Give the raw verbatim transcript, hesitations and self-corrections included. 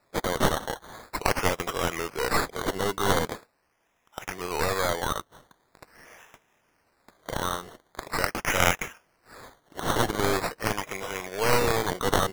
I know it's simple. Watch what happens when I move this. There's no grid. I can move it wherever I want. Down, track to track. You can move anything moving way and go down